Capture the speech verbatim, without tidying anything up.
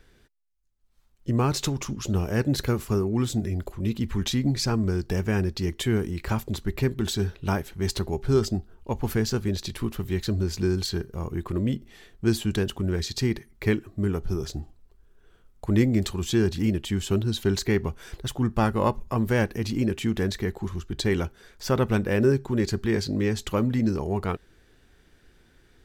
I marts to tusind og atten skrev Frede Olesen en kronik i Politiken sammen med daværende direktør i Kræftens Bekæmpelse, Leif Vestergaard Pedersen, og professor ved Institut for Virksomhedsledelse og Økonomi ved Syddansk Universitet, Kjeld Møller Pedersen. Kronikken introducerede de enogtyve sundhedsfællesskaber, der skulle bakke op om hvert af de enogtyve danske akuthospitaler, så der blandt andet kunne etableres en mere strømlinet overgang